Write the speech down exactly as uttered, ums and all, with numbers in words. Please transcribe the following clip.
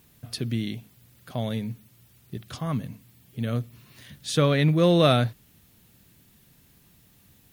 to be calling it common, you know. So, and we'll uh,